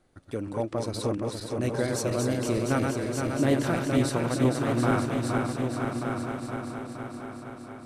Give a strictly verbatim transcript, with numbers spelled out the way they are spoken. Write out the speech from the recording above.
จนของประชาชนในแคว้นสวรรค์เขตนั้นในท้ายปีสองพันหกสิบห้า